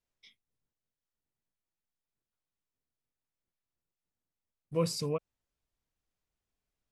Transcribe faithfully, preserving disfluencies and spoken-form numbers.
بص هو